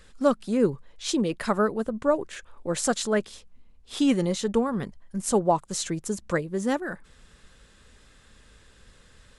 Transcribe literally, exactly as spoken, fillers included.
Look you, she may cover it with a brooch, or such like heathenish adornment, and so walk the streets as brave as ever."